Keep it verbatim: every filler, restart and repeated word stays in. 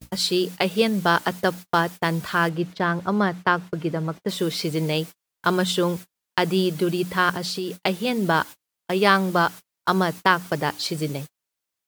ꯑꯁꯤ ꯑꯍꯦꯟꯕ ꯑꯇꯞꯄ ꯇꯥꯟꯊꯥꯒꯤ ꯆꯥꯡ ꯑꯃ ꯇꯥꯛꯄꯒꯤꯗꯃꯛꯇꯁꯨ ꯁꯤꯖꯤꯟꯅꯩ, ꯑꯃꯁꯨꯡ ꯑꯗꯤ ꯙꯨꯔꯤꯊꯥ ꯑꯁꯤ ꯑꯍꯦꯟꯕ ꯑꯌꯥꯡꯕ ꯑꯃ ꯇꯥꯛꯄꯗ ꯁꯤꯖꯤꯟꯅꯩ꯫